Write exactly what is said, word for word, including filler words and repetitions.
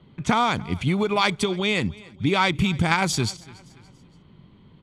Time, if you would like to win V I P passes